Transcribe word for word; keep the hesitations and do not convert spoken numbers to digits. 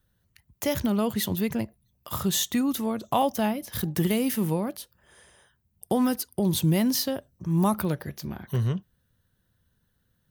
technologische ontwikkeling gestuurd wordt, altijd gedreven wordt om het ons mensen makkelijker te maken. Mm-hmm.